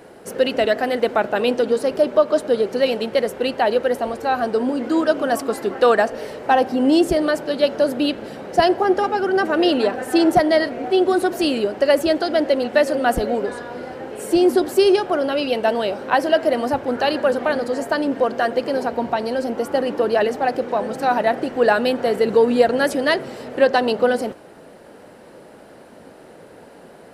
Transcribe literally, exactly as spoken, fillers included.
Es prioritario acá en el departamento. Yo sé que hay pocos proyectos de bien de interés prioritario, pero estamos trabajando muy duro con las constructoras para que inicien más proyectos V I P. ¿Saben cuánto va a pagar una familia? Sin tener ningún subsidio, trescientos veinte mil pesos más seguros. Sin subsidio por una vivienda nueva. A eso lo queremos apuntar y por eso para nosotros es tan importante que nos acompañen los entes territoriales para que podamos trabajar articuladamente desde el gobierno nacional, pero también con los entes